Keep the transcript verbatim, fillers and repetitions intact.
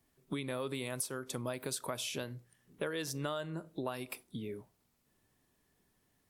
We know the answer to Micah's question. There is none like you.